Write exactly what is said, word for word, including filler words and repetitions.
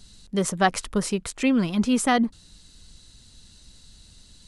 This vexed Pussy extremely, and he said,